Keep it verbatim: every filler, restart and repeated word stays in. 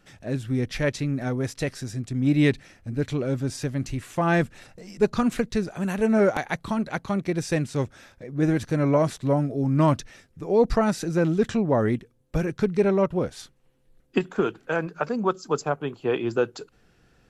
As we are chatting, uh, West Texas Intermediate, a little over seventy-five. The conflict is, I mean, I don't know, I, I can't I can't get a sense of whether it's going to last long or not. The oil price is a little worried, but it could get a lot worse. It could. And I think what's what's happening here is that